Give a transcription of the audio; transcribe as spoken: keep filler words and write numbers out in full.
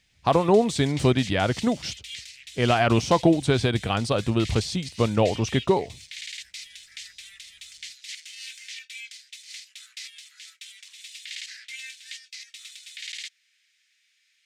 Har du nogensinde fået dit hjerte knust? Eller er du så god til at sætte grænser, at du ved præcist, hvornår du skal gå?